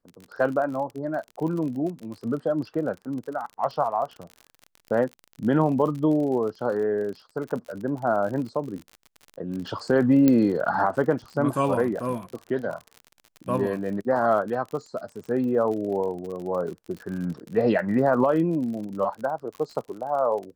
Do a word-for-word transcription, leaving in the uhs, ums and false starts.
انت متخيل بقى ان هو في هنا كله نجوم وما سببش اي مشكله، الفيلم طلع عشرة على عشرة، فاهم؟ منهم برضو الشخصيه اللي كانت بتقدمها هند صبري، الشخصيه دي على فكره شخصيه محوريه شوف كده، لان ليها ليها قصه اساسيه وفي و... و... ليها يعني ليها لاين لوحدها في القصه كلها،